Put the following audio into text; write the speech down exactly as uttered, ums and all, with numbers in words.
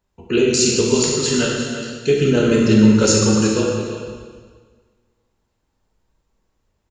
plebiscito constitucional que finalmente nunca se concretó.